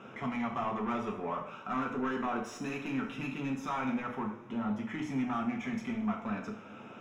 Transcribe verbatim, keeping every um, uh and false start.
coming up out of the reservoir. I don't have to worry about it snaking or kinking inside and therefore uh, decreasing the amount of nutrients getting to my plants.